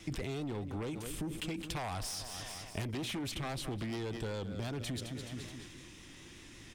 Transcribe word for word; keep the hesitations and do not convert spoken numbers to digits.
annual Great Fruitcake Toss, and this year's toss will be at uh, Manitou's